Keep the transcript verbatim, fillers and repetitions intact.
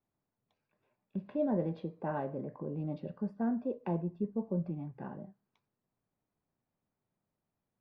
Il clima delle città e delle colline circostanti è di tipo continentale.